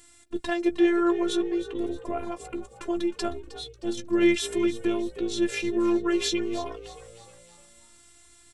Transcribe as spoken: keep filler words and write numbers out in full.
The Tankadere was a neat little craft of twenty tons, as gracefully built as if she were a racing yacht.